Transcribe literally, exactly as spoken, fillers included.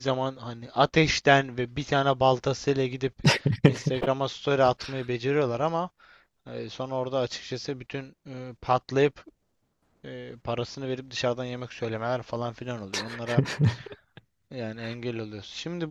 zaman hani ateşten ve bir tane baltasıyla gidip Instagram'a story atmayı beceriyorlar ama e, sonra orada açıkçası bütün e, patlayıp e, parasını verip dışarıdan yemek söylemeler falan filan oluyor. Onlara yani engel oluyoruz. Şimdi